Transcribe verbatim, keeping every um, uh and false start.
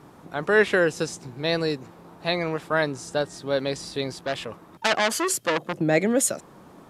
I'm pretty sure it's just mainly hanging with friends. That's what makes this thing special. I also spoke with Megan Rousseau.